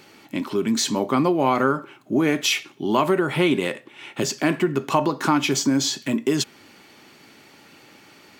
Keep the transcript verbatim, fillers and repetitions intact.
including Smoke on the Water, which, love it or hate it, has entered the public consciousness and is